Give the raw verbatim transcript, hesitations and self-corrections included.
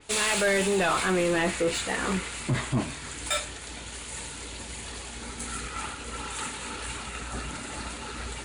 My burden don't, I mean my fish down.